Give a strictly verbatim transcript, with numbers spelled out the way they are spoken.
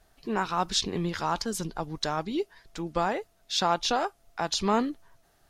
Die Vereinigten Arabischen Emirate sind Abu Dhabi, Dubai, Schardscha, Adschman